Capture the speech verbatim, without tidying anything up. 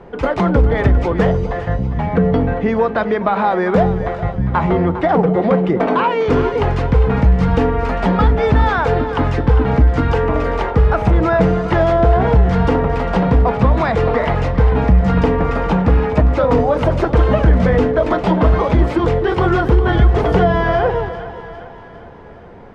El trago no quiere comer y vos también vas a beber. Ají no es que, ¿cómo es que? ¡Ay! ¡Máquina! Así no es que, o cómo es que. Esto es el chacho que lo inventa, me tu bajo y si usted me lo hace, yo que sé.